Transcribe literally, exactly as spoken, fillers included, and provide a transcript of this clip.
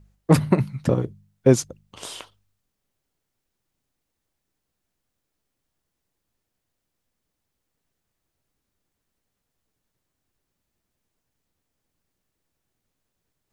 طيب اسأل.